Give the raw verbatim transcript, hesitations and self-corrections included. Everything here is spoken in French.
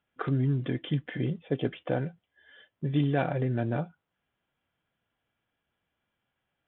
Commune de Quilpué, sa capitale, Villa Alemana.